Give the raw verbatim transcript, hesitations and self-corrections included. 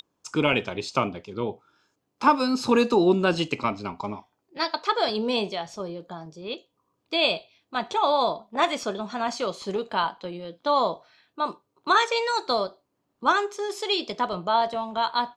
作られたりしたんだけど、多分それと同じって感じなのかな。なんか多分イメージはそういう感じで、まあ今日なぜそれの話をするかというと、まあマージンノートワン、ツー、スリーって多分バージョンがあっ